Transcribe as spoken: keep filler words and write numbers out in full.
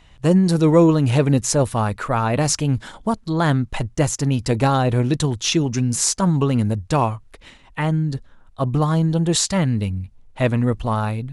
Then to the rolling heaven itself I cried, asking what lamp had destiny to guide her little children stumbling in the dark, and, a blind understanding, heaven replied,